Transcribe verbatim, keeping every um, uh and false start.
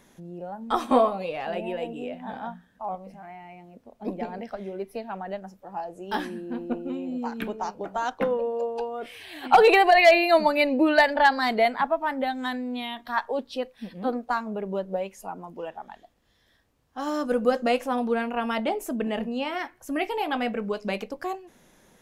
Gilang. Oh iya, lagi-lagi ya. Uh, kalau misalnya yang itu, oh, jangan deh kalau julid sih Ramadan astagfirullahaladzim. takut, takut, takut. Oke, kita balik lagi ngomongin bulan Ramadan. Apa pandangannya Kak Ucit mm-hmm. tentang berbuat baik selama bulan Ramadan? Ah, berbuat baik selama bulan Ramadan sebenarnya, sebenarnya kan yang namanya berbuat baik itu kan